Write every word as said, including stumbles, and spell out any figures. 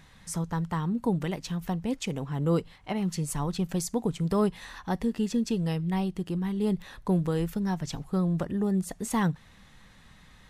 sáu tám tám cùng với lại trang fanpage Chuyển động Hà Nội ép em chín sáu trên Facebook của chúng tôi. À, thư ký chương trình ngày hôm nay, thư ký Mai Liên cùng với Phương Nga và Trọng Khương vẫn luôn sẵn sàng